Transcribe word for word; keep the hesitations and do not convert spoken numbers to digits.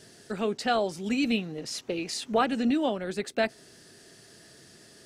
Hotels leaving this space. Why do the new owners expect